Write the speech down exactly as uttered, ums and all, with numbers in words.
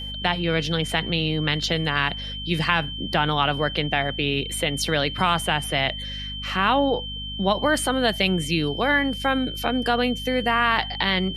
that you originally sent me, you mentioned that you have done a lot of work in therapy since to really process it. How, what were some of the things you learned from, from going through that? And